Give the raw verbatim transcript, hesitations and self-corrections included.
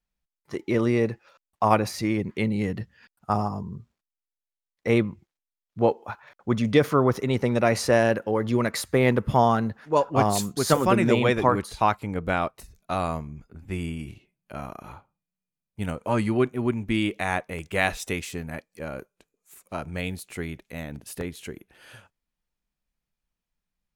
the Iliad, Odyssey, and Aeneid. Um, Abe, what would you differ with anything that I said, or do you want to expand upon? Well, what's, um, what's some funny of the, the way that parts? You were talking about um, the, uh, you know, oh, you wouldn't it wouldn't be at a gas station at uh, uh, Main Street and State Street.